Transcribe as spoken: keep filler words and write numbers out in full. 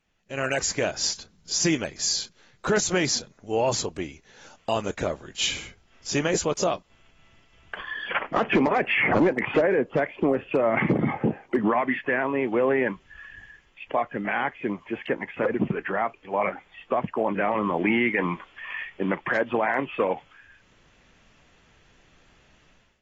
And our next guest, C-Mace. Chris Mason will also be on the coverage. C-Mace, what's up? Not too much. I'm getting excited. Texting with uh, big Robbie Stanley, Willie, and just talked to Max, and just getting excited for the draft. There's a lot of stuff going down in the league and in the Preds land, so